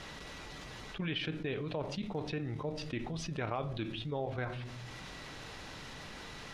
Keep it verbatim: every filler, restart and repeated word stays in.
Tous les chutneys authentiques contiennent une quantité considérable de piment vert fond.